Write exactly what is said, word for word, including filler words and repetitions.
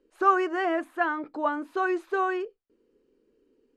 Soy de San Juan, soy, soy.